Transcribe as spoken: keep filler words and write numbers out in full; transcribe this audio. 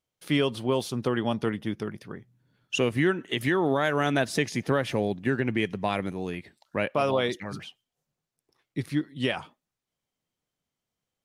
Fields, Wilson, thirty-one, thirty-two, thirty-three. So if you're if you're right around that sixty threshold, you're going to be at the bottom of the league, right? By the way, starters. if you yeah,